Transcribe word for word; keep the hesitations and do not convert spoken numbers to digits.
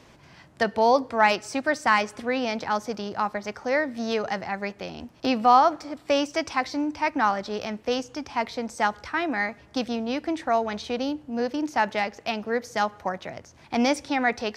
The bold, bright, supersized three inch L C D offers a clear view of everything. Evolved face detection technology and face detection self-timer give you new control when shooting moving subjects and group self-portraits. And this camera takes